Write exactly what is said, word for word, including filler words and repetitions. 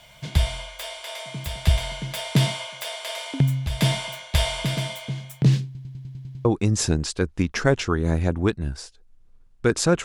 So incensed at the treachery I had witnessed. But such